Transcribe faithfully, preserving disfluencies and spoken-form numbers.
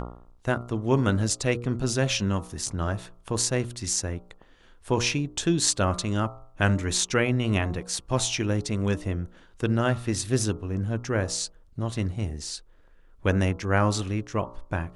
that the woman has taken possession of this knife for safety's sake, for she too starting up and restraining and expostulating with him, the knife is visible in her dress, not in his, when they drowsily drop back